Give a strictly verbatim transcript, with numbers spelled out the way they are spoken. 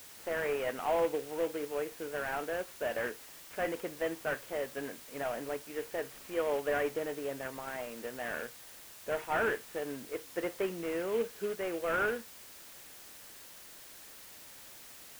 Terry and all the worldly voices around us that are trying to convince our kids and, you know, and like you just said, steal their identity in their mind and their their hearts. And if, but if they knew who they were,